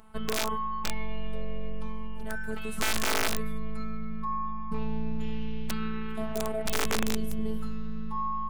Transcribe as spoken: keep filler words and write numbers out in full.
door, and I put this on my life. Your daughter really needs me.